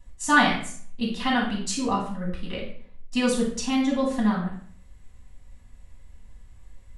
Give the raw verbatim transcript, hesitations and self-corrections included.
Science, it cannot be too often repeated, deals with tangible phenomena.